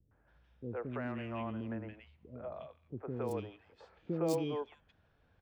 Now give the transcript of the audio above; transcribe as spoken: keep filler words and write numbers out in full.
they're frowning on in many uh, facilities. So the